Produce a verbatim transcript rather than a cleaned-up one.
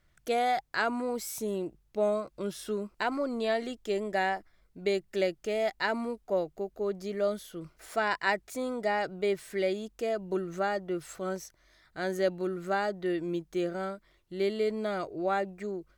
Ke amu sin pon nsu, amu nialike nga Beclercq amu ko Cocody Lonsu. Fa atinga Befleyike Boulevard de France, Anze Boulevard de Mitterrand, Lelena Waju